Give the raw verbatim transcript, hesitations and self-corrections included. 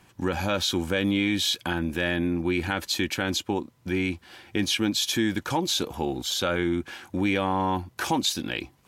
rehearsal venues, and then we have to transport the instruments to the concert halls. So we are constantly